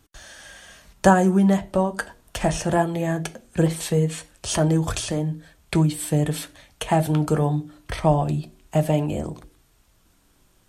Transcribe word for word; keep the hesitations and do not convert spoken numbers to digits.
Dauwynebog, Cellraniad, Ruffydd, Llanuwchllyn, Dwyffurf, Cefngrwm, Rhoi, Efengyl.